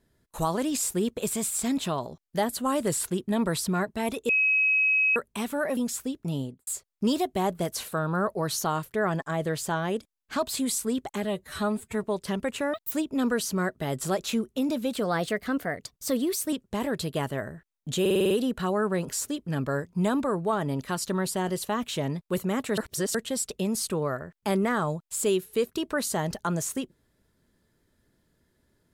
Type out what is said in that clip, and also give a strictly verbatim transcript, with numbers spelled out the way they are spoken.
Quality sleep is essential. That's why the Sleep Number Smart Bed is for ever-evolving sleep needs. Need a bed that's firmer or softer on either side? Helps you sleep at a comfortable temperature? Sleep Number Smart Beds let you individualize your comfort, so you sleep better together. J D Power ranks Sleep Number number one in customer satisfaction with mattresses purchased in-store. And now, save fifty percent on the Sleep